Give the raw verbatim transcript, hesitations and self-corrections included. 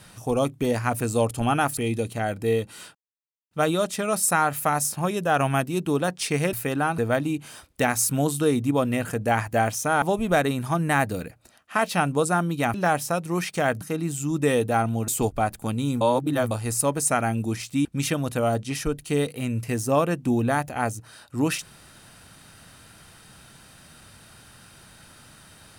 خوراک به هفت هزار تومان پیدا کرده و یا چرا سرفصل‌های درآمدی دولت چهل فعلا ولی دستمزد و ایدی با نرخ ده درصد جوابی برای اینها نداره. هرچند بازم میگم درصد رشد کرد، خیلی زوده در مورد صحبت کنیم. با حساب سرانگشتی میشه متوجه شد که انتظار دولت از رشد